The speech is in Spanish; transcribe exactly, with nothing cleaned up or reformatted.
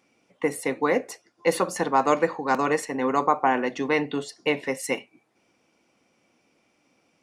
Trezeguet es observador de jugadores en Europa para la Juventus F C.